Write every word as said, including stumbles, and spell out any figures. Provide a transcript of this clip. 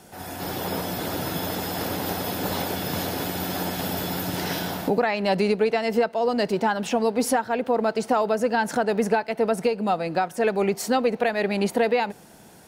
უკრაინა, დიდი ბრიტანეთი და პოლონეთი თანამშრომლობის ახალი ფორმატის თაობაზე განცხადების გაკეთებას გეგმავენ. გავრცელებული ცნობით პრემიერ-მინისტრები